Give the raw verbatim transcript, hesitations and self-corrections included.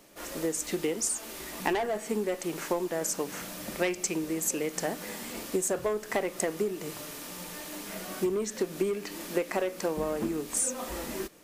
the students. Another thing that informed us of writing this letter is about character building. We need to build the character of our youths.